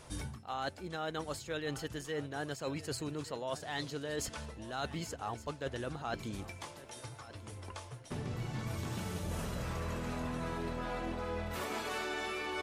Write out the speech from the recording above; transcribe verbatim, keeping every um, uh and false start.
At ina ng Australian citizen na nasawi sa sunog sa Los Angeles, labis ang pagdadalamhati.